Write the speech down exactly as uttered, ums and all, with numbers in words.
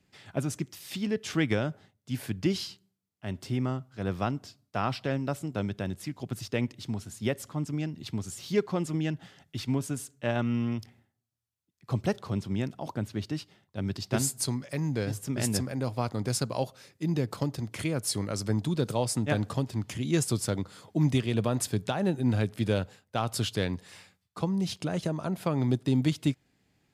Also es gibt viele Trigger, die für dich ein Thema relevant darstellen lassen, damit deine Zielgruppe sich denkt, ich muss es jetzt konsumieren, ich muss es hier konsumieren, ich muss es ähm, komplett konsumieren, auch ganz wichtig, damit ich dann bis zum Ende, bis zum, bis Ende. zum Ende auch warten und deshalb auch in der Content-Kreation, also wenn du da draußen ja. deinen Content kreierst sozusagen, um die Relevanz für deinen Inhalt wieder darzustellen, komm nicht gleich am Anfang mit dem wichtigen